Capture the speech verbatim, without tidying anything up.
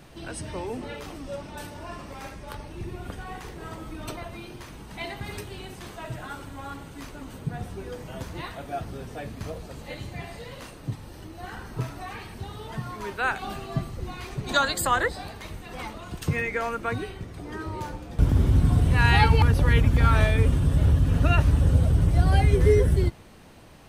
That's cool. About the safety belts. With that. You guys excited? Yeah. You gonna go on the buggy? No. Okay, almost ready to go.